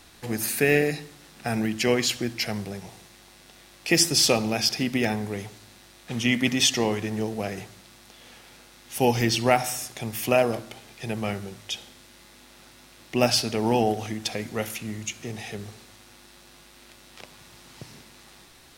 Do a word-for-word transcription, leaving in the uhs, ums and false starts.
with fear and rejoice with trembling. Kiss the Son, lest he be angry, and you be destroyed in your way. For his wrath can flare up in a moment. Blessed are all who take refuge in him.